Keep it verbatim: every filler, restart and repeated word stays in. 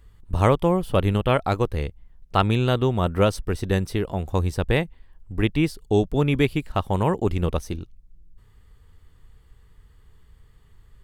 ভাৰতৰ স্বাধীনতাৰ আগতে তামিলনাডু মাদ্ৰাজ প্ৰেচিডেন্সিৰ অংশ হিচাপে ব্ৰিটিছ ঔপনিৱেশিক শাসনৰ অধীনত আছিল।